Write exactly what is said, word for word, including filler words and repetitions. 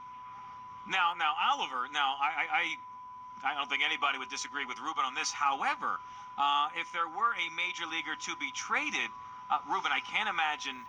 Now, now Oliver. Now, I, I, I don't think anybody would disagree with Ruben on this. However, uh, if there were a major leaguer to be traded, uh, Ruben, I can't imagine